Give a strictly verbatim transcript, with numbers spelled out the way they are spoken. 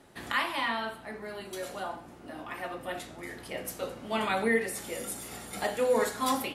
I have a really weird, well, no, I have a bunch of weird kids, but one of my weirdest kids adores coffee.